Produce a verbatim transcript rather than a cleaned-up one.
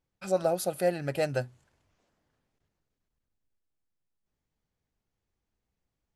اللحظة اللي هوصل فيها للمكان ده.